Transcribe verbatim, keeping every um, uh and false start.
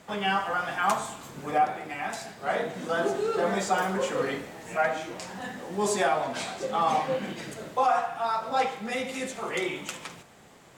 Out around the house without being asked, right? That's definitely a sign of maturity, right? We'll see how long that lasts. Um, but uh, like many kids her age,